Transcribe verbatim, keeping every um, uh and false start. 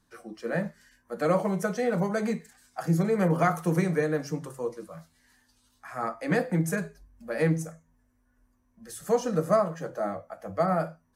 האיכות שלהם, ואתה לא יכול מצד שני לבוא ולהגיד, החיסונים הם רק טובים ואין להם שום תופעות לוואי. האמת נמצאת באמצע. בסופו של דבר, כשאתה אתה בא